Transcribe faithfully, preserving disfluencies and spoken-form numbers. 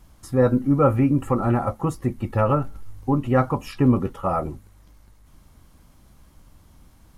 Es werden überwiegend von einer Akustikgitarre und Jacobs Stimme getragen.